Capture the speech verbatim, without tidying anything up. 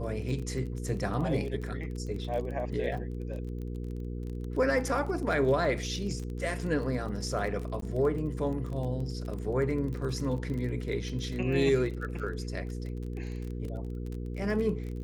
I hate to, to dominate the conversation. I would have to yeah. agree with it. When I talk with my wife, she's definitely on the side of avoiding phone calls, avoiding personal communication. She really prefers texting, you know. And I mean,